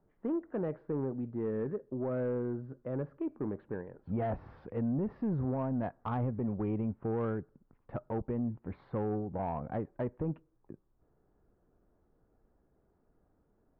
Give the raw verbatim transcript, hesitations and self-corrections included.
think the next thing that we did was an escape room experience. Yes, and this is one that I have been waiting for to open for so long. I, I think